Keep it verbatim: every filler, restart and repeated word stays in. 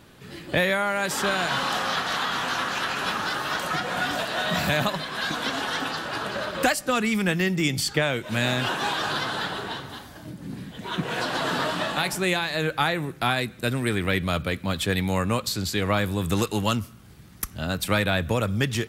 Hey, all right, I said. Hell, that's not even an Indian Scout, man. Actually, I, I, I, I don't really ride my bike much anymore, not since the arrival of the little one. Uh, that's right, I bought a midget